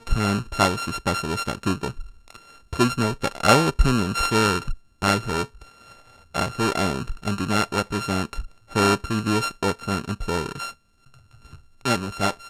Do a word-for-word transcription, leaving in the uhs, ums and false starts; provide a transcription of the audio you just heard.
Pan Policy Specialist at Google. Please note that all opinions shared by her are her own and do not represent her previous or current employers. And with that